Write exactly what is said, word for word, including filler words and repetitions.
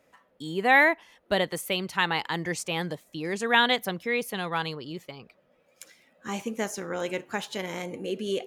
either. But at the same time, I understand the fears around it. So I'm curious to know, Ronnie, what you think. I think that's a really good question. And maybe